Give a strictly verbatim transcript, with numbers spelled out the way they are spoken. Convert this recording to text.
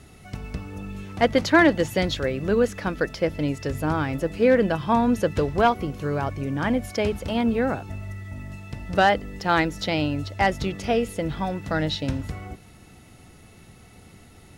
At the turn of the century, Lewis Comfort Tiffany's designs appeared in the homes of the wealthy throughout the United States and Europe. But times change, as do tastes in home furnishings.